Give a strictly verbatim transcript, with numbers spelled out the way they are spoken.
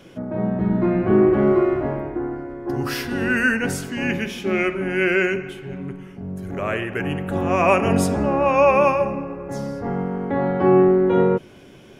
Du schönes Fischermädchen, treiben in Kanaans Land.